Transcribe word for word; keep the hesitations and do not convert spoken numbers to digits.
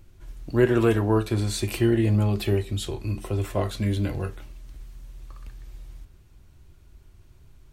Rader later worked as a security and military consultant for the Fox News Network.